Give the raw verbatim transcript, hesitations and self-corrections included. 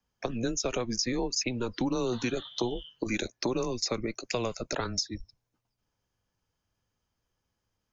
Pendents de revisió, signatura del director o directora del Servei Català de Trànsit.